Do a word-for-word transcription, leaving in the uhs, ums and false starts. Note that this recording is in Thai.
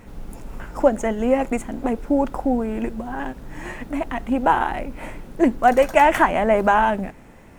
ควรจะเรียกดิฉันไปพูดคุยหรือว่าได้อธิบายหรือว่าได้แก้ไขอะไรบ้างอะ